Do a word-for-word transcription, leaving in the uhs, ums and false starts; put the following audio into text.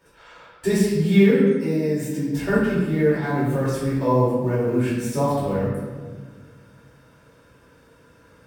This year is the thirty year anniversary of Revolution Software.